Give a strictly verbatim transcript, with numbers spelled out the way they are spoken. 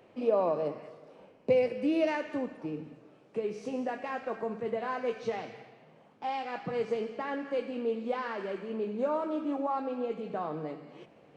migliore per dire a tutti che il sindacato confederale c'è, è rappresentante di migliaia e di milioni di uomini e di donne